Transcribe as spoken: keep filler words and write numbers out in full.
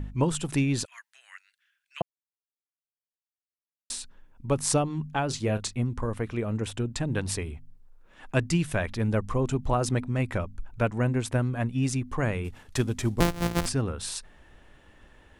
Most of these are born, but some as yet imperfectly understood tendency, a defect in their protoplasmic makeup that renders them an easy prey to the tuberculous bacillus.